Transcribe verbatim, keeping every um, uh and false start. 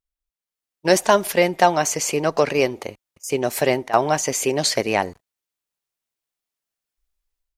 No están frente a un asesino corriente, sino frente a un asesino serial.